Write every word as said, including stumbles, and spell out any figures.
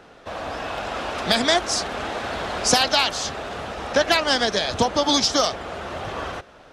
Mehmet. Serdar. Tekrar Mehmet'e. Topla buluştu.